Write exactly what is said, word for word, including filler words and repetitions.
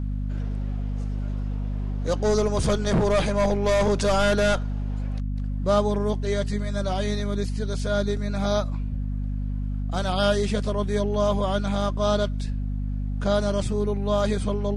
يقول المصنف رحمه الله تعالى: باب الرقية من العين والاستغسال منها. عن عائشة رضي الله عنها قالت: كان رسول الله صلى الله